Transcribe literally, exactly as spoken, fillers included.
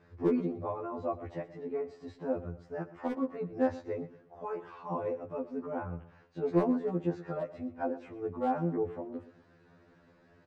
Breeding barn owls are protected against disturbance. They're probably nesting quite high above the ground. So as long as you're just collecting pellets from the ground or from the